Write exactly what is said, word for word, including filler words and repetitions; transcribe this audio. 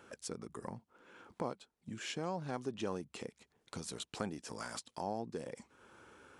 said the girl. "But you shall have the jelly cake, because there's plenty to last all day."